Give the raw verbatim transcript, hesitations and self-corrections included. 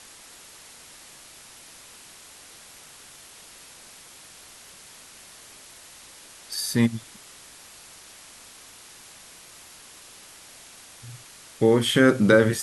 Sim. Poxa, deve